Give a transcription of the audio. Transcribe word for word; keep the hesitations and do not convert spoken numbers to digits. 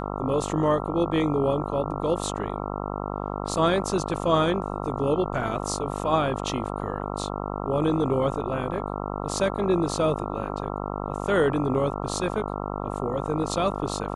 the most remarkable being the one called the Gulf Stream. Science has defined the global paths of five chief currents, one in the North Atlantic, a second in the South Atlantic, a third in the North Pacific, a fourth in the South Pacific.